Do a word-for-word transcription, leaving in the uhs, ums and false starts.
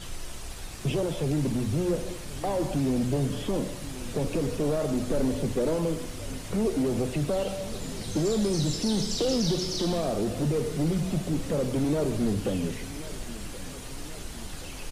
Já nossa vida dizia, alto e em bom som, com aquele seu ar de eterno super-homem, que, e eu vou citar, o homem de fim tem de tomar o poder político para dominar os montanhas.